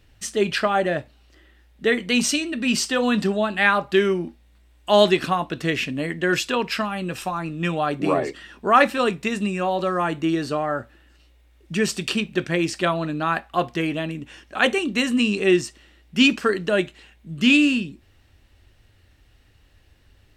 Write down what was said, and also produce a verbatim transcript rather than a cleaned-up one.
They try to, they they seem to be still into wanting to outdo all the competition. They're, they're still trying to find new ideas. Right. Where I feel like Disney, all their ideas are just to keep the pace going and not update any. I think Disney is the, like, the